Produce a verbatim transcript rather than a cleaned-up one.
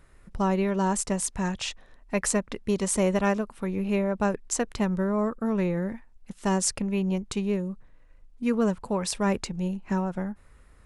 replied your last despatch, except it be to say that I look for you here about September or earlier, if that's convenient to you. You will of course write to me, however.